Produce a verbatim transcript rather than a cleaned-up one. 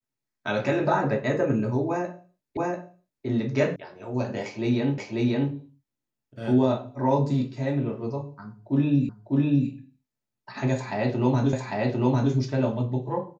أنا باتكلّم بقى عن البني آدم اللي هو هو اللي بجد يعني هو داخليًا داخليًا آه. هو راضي كامل الرضا عن كل كل حاجة في حياته، اللي هو ما عندوش في حياته، اللي هو ما عندوش مشكلة لو مات بُكرة.